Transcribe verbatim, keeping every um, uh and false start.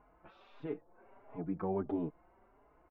Shit, here we go again.